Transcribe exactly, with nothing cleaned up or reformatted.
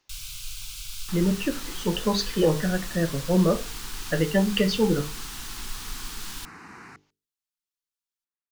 Les mots turcs sont transcrits en caractères romains avec indication de leur type.